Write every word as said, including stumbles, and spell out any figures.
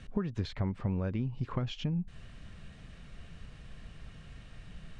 "Where did this come from, Letty?" he questioned.